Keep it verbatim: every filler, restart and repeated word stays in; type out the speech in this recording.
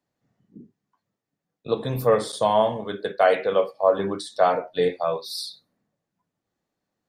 Looking for a song with the title of Hollywood Star Playhouse